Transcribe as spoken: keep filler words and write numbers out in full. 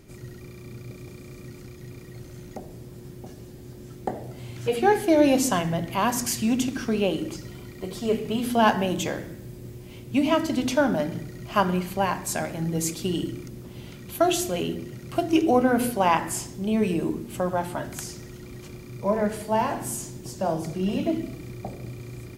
If your theory assignment asks you to create the key of B flat major, you have to determine how many flats are in this key. Firstly, put the order of flats near you for reference. Order of flats spells bead,